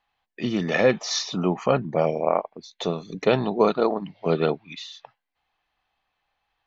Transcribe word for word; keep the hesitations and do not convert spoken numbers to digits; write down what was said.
Yelha-d s tlufa n berra, d teḍga n warraw n warraw-is.